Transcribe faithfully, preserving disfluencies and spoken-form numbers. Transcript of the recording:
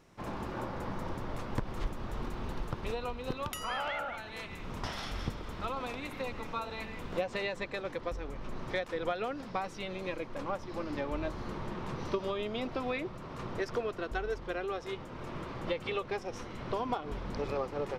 Mídelo, mídelo. ¡Ah! Vale. No lo mediste, compadre. Ya sé, ya sé qué es lo que pasa, güey. Fíjate, el balón va así en línea recta, ¿no? Así, bueno, en diagonal. Tu movimiento, güey, es como tratar de esperarlo así. Y aquí lo cazas. Toma, güey. Entonces rebasar otra.